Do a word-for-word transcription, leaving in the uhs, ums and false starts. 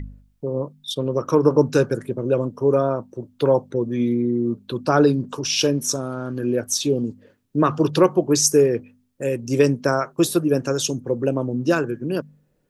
So sono d'accordo con te perché parliamo ancora purtroppo di totale incoscienza nelle azioni, ma purtroppo queste ehm, diventa questo diventa adesso un problema mondiale perché noi